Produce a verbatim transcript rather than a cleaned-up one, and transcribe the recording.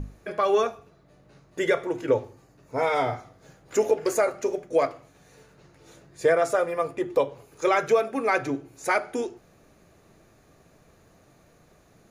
Power tiga puluh kilo. Ha, cukup besar, cukup kuat. Saya rasa memang tip top. Kelajuan pun laju. Satu